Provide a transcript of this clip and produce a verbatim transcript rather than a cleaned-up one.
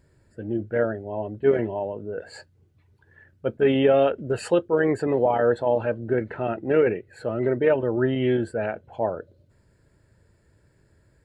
the new bearing while I'm doing all of this. But the, uh, the slip rings and the wires all have good continuity, so I'm going to be able to reuse that part.